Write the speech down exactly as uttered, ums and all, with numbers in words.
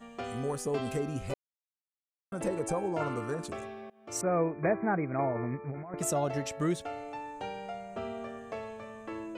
more so than K D. It's going to take a toll on him eventually. So that's not even all of them. Marcus Aldridge, Bruce